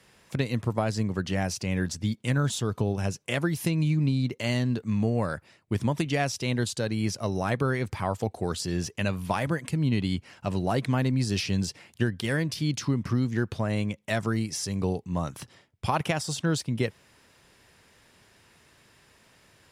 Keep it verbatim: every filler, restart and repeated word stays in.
Confident improvising over jazz standards, the Inner Circle has everything you need and more. With monthly jazz standard studies, a library of powerful courses, and a vibrant community of like-minded musicians, you're guaranteed to improve your playing every single month. Podcast listeners can get